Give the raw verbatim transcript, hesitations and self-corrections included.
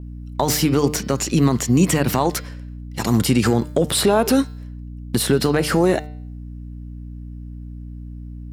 Als je wilt dat iemand niet hervalt, ja, dan moet je die gewoon opsluiten, de sleutel weggooien